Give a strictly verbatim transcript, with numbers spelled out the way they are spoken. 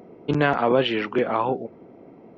Nina abajijwe aho